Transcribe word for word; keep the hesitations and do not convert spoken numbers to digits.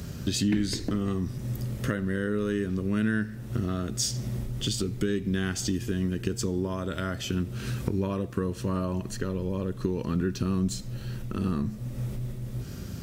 Just use um, primarily in the winter. Uh, it's just a big nasty thing that gets a lot of action, a lot of profile. It's got a lot of cool undertones. Um,